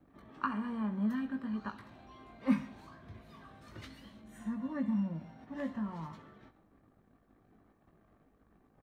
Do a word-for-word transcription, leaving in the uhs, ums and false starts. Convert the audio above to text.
あ、いやいや、狙い方下手。すごい、でも取れた。